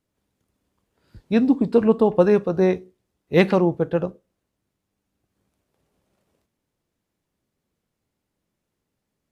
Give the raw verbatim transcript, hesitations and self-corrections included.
ఎందుకు ఇతరులతో పదే పదే ఏకరువు పెట్టడం?